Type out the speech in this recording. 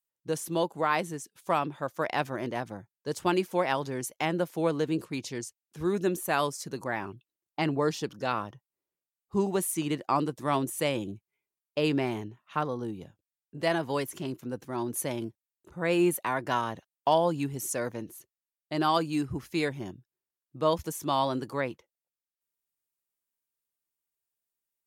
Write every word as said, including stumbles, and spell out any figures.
The smoke rises from her forever and ever. The twenty-four elders and the four living creatures threw themselves to the ground and worshiped God, who was seated on the throne, saying, Amen, hallelujah. Then a voice came from the throne saying, Praise our God, all you his servants, and all you who fear him, both the small and the great.